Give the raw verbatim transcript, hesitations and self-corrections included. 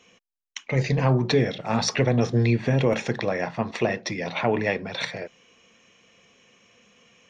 Roedd hi'n awdur a ysgrifennodd nifer o erthyglau a phamffledi ar hawliau merched.